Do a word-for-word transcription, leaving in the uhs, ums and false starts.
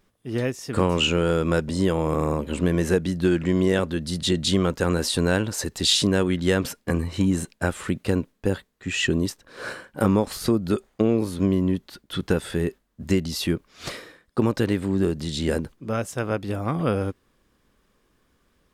Yes, quand je m'habille, en, quand je mets mes habits de lumière de D J Jim International, c'était Sheena Williams and His African Percussionist, un morceau de onze minutes tout à fait délicieux. Comment allez-vous, D J Had ? Bah ça va bien. Euh...